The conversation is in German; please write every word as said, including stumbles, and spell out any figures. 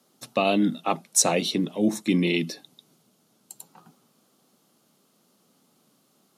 Laufbahnabzeichen aufgenäht.